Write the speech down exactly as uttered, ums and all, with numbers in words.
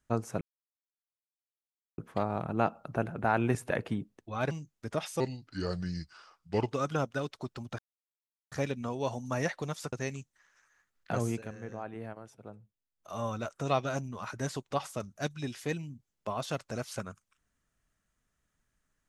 مسلسل. فلا ده ده على الليست اكيد. وعارف بتحصل يعني. برضه قبل ما ابداه كنت متخيل ان هو هم هيحكوا نفس القصة تاني. او بس يكملوا اه عليها مثلا. آه، لا طلع بقى انه احداثه بتحصل قبل الفيلم ب عشرة آلاف سنة.